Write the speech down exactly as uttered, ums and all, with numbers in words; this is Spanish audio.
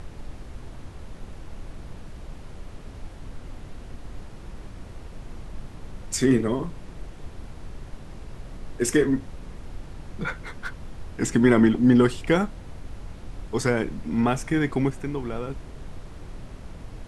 Sí, ¿no? Es que, es que mira, mi, mi lógica, o sea, más que de cómo estén dobladas,